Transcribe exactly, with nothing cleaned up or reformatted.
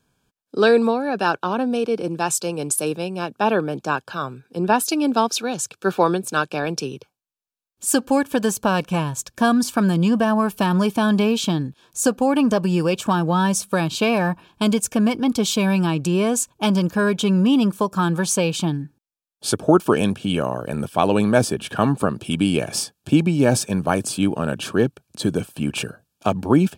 Learn more about automated investing and saving at Betterment dot com. Investing involves risk. Performance not guaranteed. Support for this podcast comes from the Neubauer Family Foundation, supporting W H Y Y's Fresh Air and its commitment to sharing ideas and encouraging meaningful conversation. Support for N P R and the following message come from P B S. P B S invites you on a trip to the future. A brief